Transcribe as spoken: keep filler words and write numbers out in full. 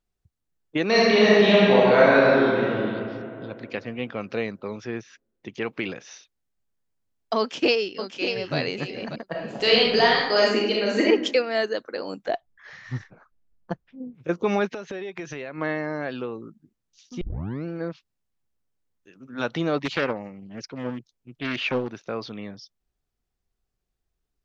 Tiene, tiene tiempo acá el, el- la aplicación que encontré, entonces te quiero pilas. Ok, ok, me parece. Estoy en blanco, así que no sé qué me vas a preguntar. Es como esta serie que se llama Los mm, Latinos Dijeron. Es como un T V show de Estados Unidos.